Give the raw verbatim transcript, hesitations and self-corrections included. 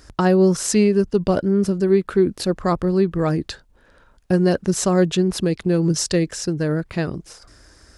I will see that the buttons of the recruits are properly bright, and that the sergeants make no mistakes in their accounts.